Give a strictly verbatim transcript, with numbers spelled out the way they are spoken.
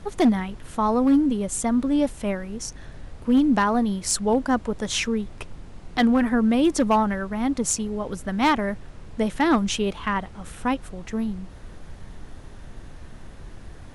of the night following the assembly of fairies, Queen Balanice woke up with a shriek, and when her maids of honor ran to see what was the matter, they found she had had a frightful dream.